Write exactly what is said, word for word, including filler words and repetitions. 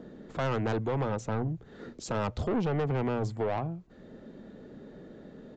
faire un album ensemble sans trop jamais vraiment se voir.